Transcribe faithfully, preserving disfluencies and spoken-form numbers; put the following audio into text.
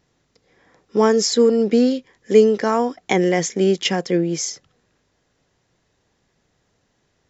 Wan Soon Bee Lin Gao and Leslie Charteris